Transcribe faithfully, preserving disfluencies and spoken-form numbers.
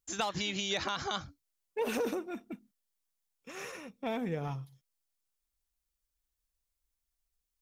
制造 T P 啊！哎呀，